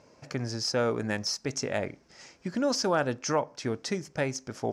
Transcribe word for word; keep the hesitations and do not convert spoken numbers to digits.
seconds or so and then spit it out. You can also add a drop to your toothpaste before